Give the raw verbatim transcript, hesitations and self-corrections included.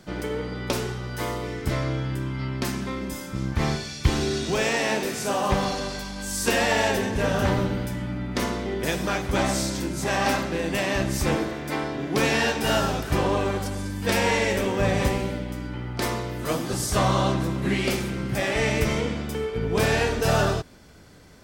When it's all said and done, and my questions have been answered, when the chords fade away from the song of grief and pain, when the